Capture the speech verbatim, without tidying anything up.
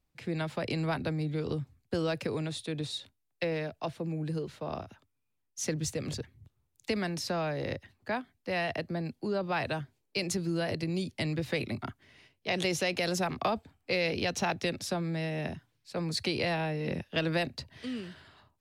kvinder fra indvandrermiljøet bedre kan understøttes øh, og få mulighed for selvbestemmelse. Det man så øh, gør, det er, at man udarbejder indtil videre af det ni anbefalinger. Jeg læser ikke alle sammen op. Øh, jeg tager den, som, øh, som måske er øh, relevant. Mm.